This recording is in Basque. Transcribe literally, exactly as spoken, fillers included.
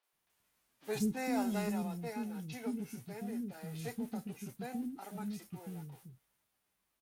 Beste aldaera batean atxilotu zuten eta exekutatu zuten armak zituelako.